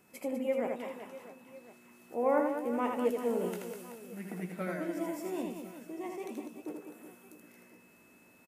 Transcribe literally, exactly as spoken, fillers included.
It's going to be a reptile. Or it might be a pony. It could be car. What does that say? What does that say?